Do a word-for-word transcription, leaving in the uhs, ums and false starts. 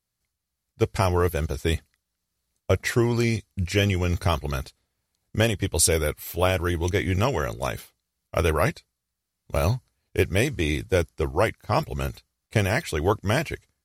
The power of empathy. A truly genuine compliment. Many people say that flattery will get you nowhere in life. Are they right? Well, it may be that the right compliment can actually work magic